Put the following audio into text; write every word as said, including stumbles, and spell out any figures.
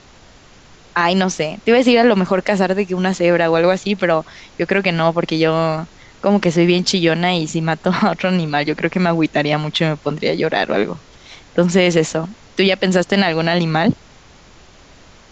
Ay, no sé. Te iba a decir a lo mejor casarte que una cebra o algo así, pero yo creo que no, porque yo como que soy bien chillona y si mato a otro animal, yo creo que me agüitaría mucho y me pondría a llorar o algo. Entonces, eso. ¿Tú ya pensaste en algún animal?